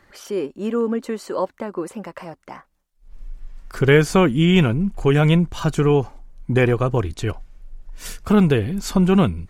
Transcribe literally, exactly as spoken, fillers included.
혹시 이로움을 줄 수 없다고 생각하였다. 그래서 이인은 고향인 파주로 내려가 버리죠. 그런데 선조는